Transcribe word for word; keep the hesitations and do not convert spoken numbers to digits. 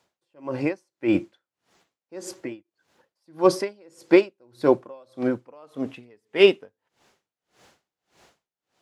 chama respeito. Respeito. Se você respeita o seu próximo e o próximo te respeita,